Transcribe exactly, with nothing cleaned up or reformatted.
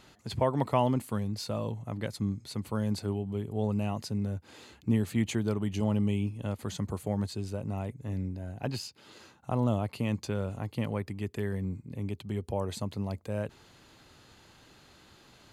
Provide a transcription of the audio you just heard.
It's Parker McCollum and friends, so I've got some some friends who will be will announce in the near future that'll be joining me uh, for some performances that night. And uh, I just, I don't know, I can't uh, I can't wait to get there and, and get to be a part of something like that.